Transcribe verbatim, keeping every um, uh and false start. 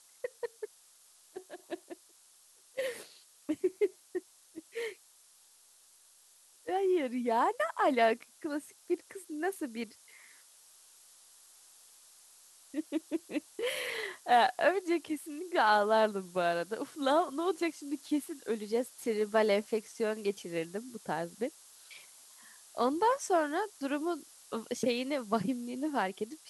Hayır ya, ne alaka? Klasik bir kız nasıl bir... Ha, önce kesinlikle ağlardım bu arada. Uf lan, ne olacak şimdi, kesin öleceğiz. Tribal enfeksiyon geçirirdim bu tarz bir. Ondan sonra durumun şeyini, vahimliğini fark edip